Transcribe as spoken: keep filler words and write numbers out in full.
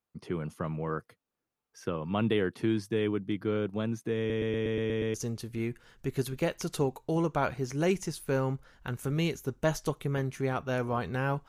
to and from work. So Monday or Tuesday would be good. Wednesday. This interview, because we get to talk all about his latest film, and for me it's the best documentary out there right now,